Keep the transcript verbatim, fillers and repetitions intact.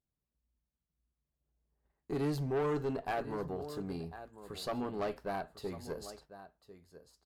It is more than admirable to me for someone like that to exist.